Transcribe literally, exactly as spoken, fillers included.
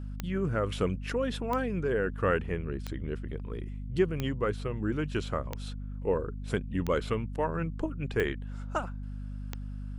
"You have some choice wine there," cried Henry significantly, "given you by some religious house, or sent you by some foreign potentate. Ha!"